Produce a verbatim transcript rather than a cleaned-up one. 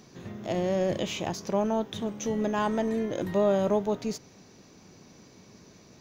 እሺ አስትሮኖቶቹ ምናምን በሮቦቲስት